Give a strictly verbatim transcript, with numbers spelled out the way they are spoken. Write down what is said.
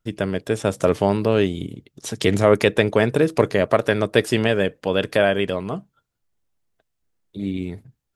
y te metes hasta el fondo y o sea, quién sabe qué te encuentres, porque aparte no te exime de poder quedar herido, ¿no? Y